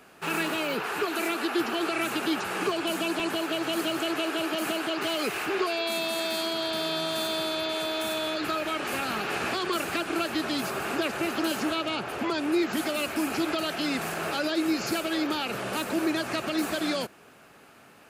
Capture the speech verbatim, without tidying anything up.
Gol de Rakitic, gol de Rakitic, gol, gol, gol, gol, gol, gol, gol, gol, gol, gol, gol, gol, gol, gol, gol, gol del Barça. Ha marcat Rakitic després d'una jugada magnífica del conjunt de l'equip. A la iniciada Neymar, ha combinat cap a l'interior.